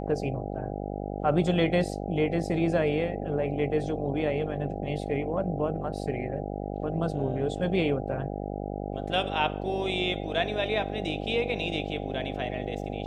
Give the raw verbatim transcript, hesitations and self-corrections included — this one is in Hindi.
का सीन होता है। अभी जो लेटेस्ट लेटेस्ट सीरीज आई है, लाइक लेटेस्ट जो मूवी आई है मैंने तो फिनिश करी, बहुत बहुत मस्त सीरीज है, बहुत मस्त मूवी है, उसमें भी यही होता है। मतलब आपको ये पुरानी वाली आपने देखी है कि नहीं देखी है, पुरानी फाइनल डेस्टिनेशन?